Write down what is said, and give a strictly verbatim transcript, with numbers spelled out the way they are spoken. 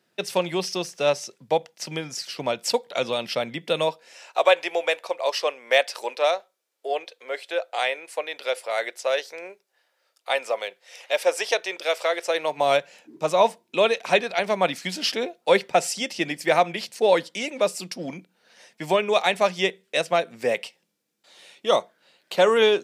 jetzt von Justus, dass Bob zumindest schon mal zuckt, also anscheinend liebt er noch. Aber in dem Moment kommt auch schon Matt runter und möchte einen von den drei Fragezeichen einsammeln. Er versichert den drei Fragezeichen nochmal, pass auf, Leute, haltet einfach mal die Füße still, euch passiert hier nichts, wir haben nicht vor, euch irgendwas zu tun. Wir wollen nur einfach hier erstmal weg. Ja, Carol